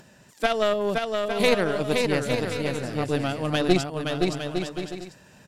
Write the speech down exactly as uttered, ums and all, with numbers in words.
fellow fellow hater of the T S N. Probably my one of my least one of my least my least least.